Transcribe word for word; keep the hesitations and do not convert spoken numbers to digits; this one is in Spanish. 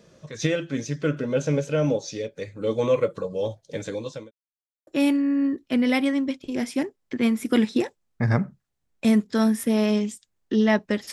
Que sí, al principio, el primer semestre éramos siete, luego uno reprobó. En segundo semestre, En, en el área de investigación, de- en psicología. Ajá. Entonces, la persona